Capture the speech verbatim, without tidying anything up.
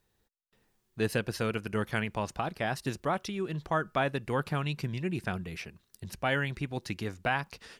This episode of the Door County Pulse podcast is brought to you in part by the Door County Community Foundation, inspiring people to give back,